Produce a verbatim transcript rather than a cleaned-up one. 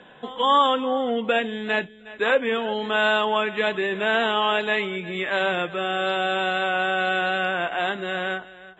قالوا بل نتبع ما وجدنا عليه آباءنا